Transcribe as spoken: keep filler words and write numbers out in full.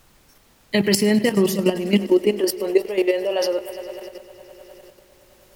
El presidente ruso Vladimir Putin respondió prohibiendo las